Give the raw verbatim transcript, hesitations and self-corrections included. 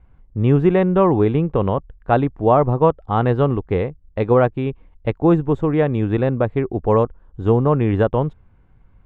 নিউজিলেণ্ডৰ ৱেলিংটনত কালি পুৱাৰ ভাগত আন এজন লোকে এগৰাকী একৈশ বছৰীয়া নিউজিলেণ্ডবাসীৰ ওপৰত যৌন নিৰ্যাতন